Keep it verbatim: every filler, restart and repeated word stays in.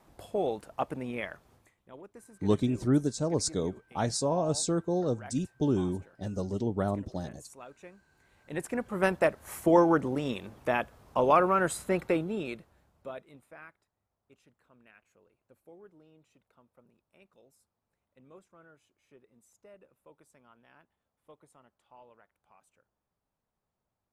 pulled up in the air. Now, what this is Looking through the telescope, I saw a circle of deep blue and the little round planet. Slouching, and it's going to prevent that forward lean that a lot of runners think they need, but in fact, it should come naturally. The forward lean should come from the ankles, and most runners should, instead of focusing on that, focus on a tall, erect posture.